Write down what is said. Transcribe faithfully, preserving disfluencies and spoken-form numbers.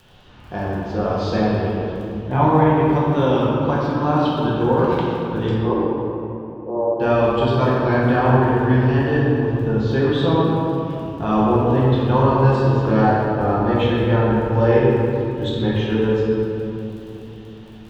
and uh, sanded it. Now we're ready to cut the plexiglass for the door, for the enclosure. And uh, just got it clamped down, ready to freehand it with the saber saw. Uh, one thing to note on this is that uh, make sure you have your blade, just to make sure that it's